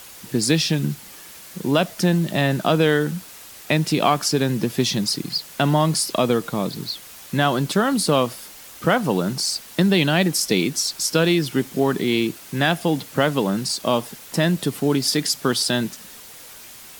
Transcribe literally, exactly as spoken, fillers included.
position, leptin and other antioxidant deficiencies, amongst other causes. Now, in terms of prevalence, in the United States, studies report a NAFLD prevalence of ten to forty-six percent